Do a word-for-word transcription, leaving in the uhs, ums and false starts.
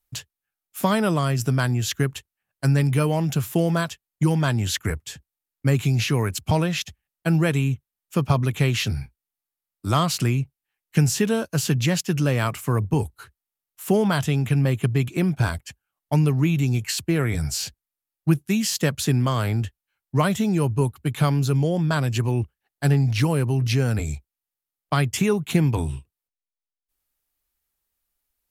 finalize the manuscript, and then go on to format your manuscript, making sure it's polished and ready for publication. Lastly, consider a suggested layout for a book. Formatting can make a big impact on the reading experience. With these steps in mind, writing your book becomes a more manageable and enjoyable journey. By Teal Kimball.